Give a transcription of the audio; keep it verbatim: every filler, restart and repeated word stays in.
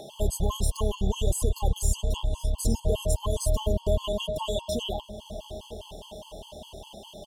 It's one story with a sick of two guys, one stone down, and a killer.